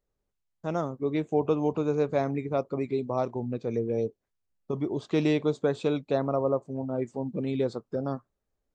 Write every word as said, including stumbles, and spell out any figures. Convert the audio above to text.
है ना, क्योंकि फोटोज वोटो जैसे फैमिली के साथ कभी कहीं बाहर घूमने चले गए, तो भी उसके लिए कोई स्पेशल कैमरा वाला फोन आईफोन तो नहीं ले सकते ना।